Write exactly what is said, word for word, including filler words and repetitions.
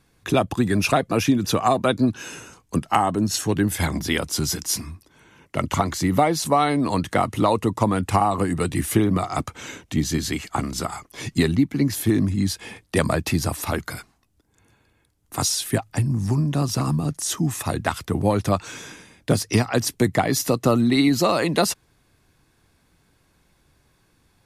klapprigen Schreibmaschine zu arbeiten und abends vor dem Fernseher zu sitzen. Dann trank sie Weißwein und gab laute Kommentare über die Filme ab, die sie sich ansah. Ihr Lieblingsfilm hieß »Der Malteser Falke«. Was für ein wundersamer Zufall, dachte Walter, dass er als begeisterter Leser in das